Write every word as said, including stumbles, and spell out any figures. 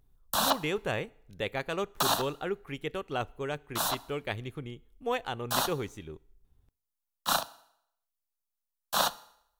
মোৰ দেউতাই ডেকাকালত ফুটবল আৰু ক্ৰিকেটত লাভ কৰা কৃতিত্বৰ কাহিনী শুনি মই আনন্দিত হৈছিলোঁ।